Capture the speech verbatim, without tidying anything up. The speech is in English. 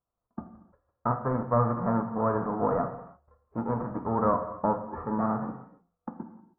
After his brother became employed as a lawyer, he entered the Order of Shinagi.